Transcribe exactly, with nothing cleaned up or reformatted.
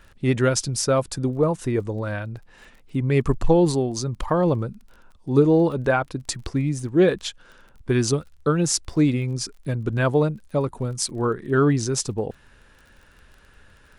He addressed himself to the wealthy of the land. He made proposals in Parliament, little adapted to please the rich, but his earnest pleadings and benevolent eloquence were irresistible.